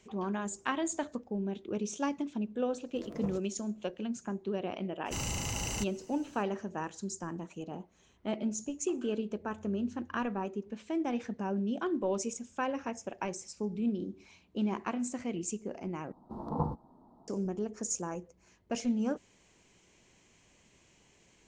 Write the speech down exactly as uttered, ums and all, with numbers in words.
Botswana is ernstig bekommerd oor die sluiting van die plaaslike ekonomiese ontwikkelingskantore in Ryds, weens onveilige werksomstandighede. 'n Inspeksie deur die Departement van Arbeid het bevind dat die gebou nie aan basiese veiligheidsvereistes voldoen nie en 'n ernstige risiko inhou. Onmiddellik gesluit. Personeel